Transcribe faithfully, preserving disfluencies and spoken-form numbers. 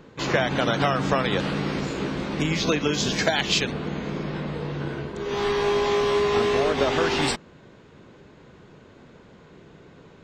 Track on that car in front of you. He usually loses traction. On board the Hershey's.